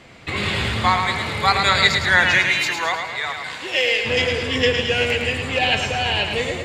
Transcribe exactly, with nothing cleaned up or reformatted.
Follow me, follow me on Instagram, J B Terrell. Yeah. Yeah, nigga, we hit a youngin', nigga, we outside, nigga.